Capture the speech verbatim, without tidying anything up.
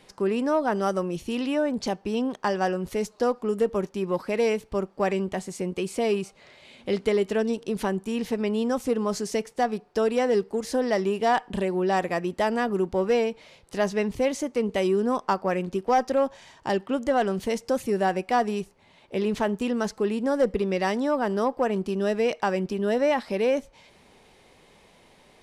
masculino ganó a domicilio en Chapín al Baloncesto Club Deportivo Jerez por cuarenta a sesenta y seis. El Teletronic infantil femenino firmó su sexta victoria del curso en la Liga Regular Gaditana Grupo B, tras vencer setenta y uno a cuarenta y cuatro al Club de Baloncesto Ciudad de Cádiz. El infantil masculino de primer año ganó cuarenta y nueve a veintinueve a Jerez